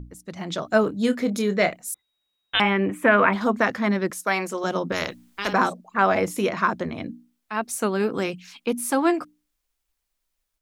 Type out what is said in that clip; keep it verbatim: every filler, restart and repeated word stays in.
this potential, oh, you could do this. And so I hope that kind of explains a little bit about how I see it happening. Absolutely. It's so incredible.